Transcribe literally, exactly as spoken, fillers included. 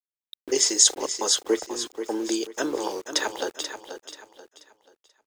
This is what was written on the emerald tablet.